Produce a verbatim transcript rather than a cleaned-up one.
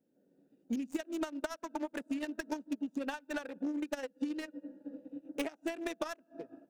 Iniciar mi mandato como presidente constitucional de la República de Chile es hacerme parte